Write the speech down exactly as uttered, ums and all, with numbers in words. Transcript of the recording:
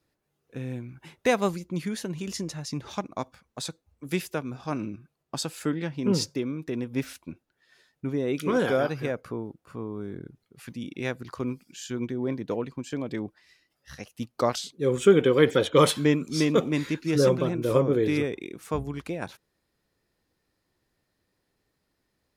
Øhm, der hvor Whitney Houston hele tiden tager sin hånd op, og så vifter med hånden, og så følger hendes mm. stemme denne viften. Nu vil jeg ikke oh, ja, gøre det her ja. på, på øh, fordi jeg vil kun synge det uendeligt dårligt. Hun synger det jo rigtig godt. Ja, hun synger det jo rent faktisk godt. Men, men, men det bliver simpelthen for, det er for vulgært.